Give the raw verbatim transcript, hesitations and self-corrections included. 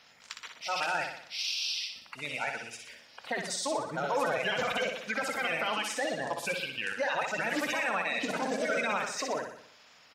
Oh, my eye. Shh. You mean the eye balloon? Carry the sword. No, oh, right. Yeah, you've got some kind of phallic obsession here. Yeah, like, I really kind of want it. You really know how to sword.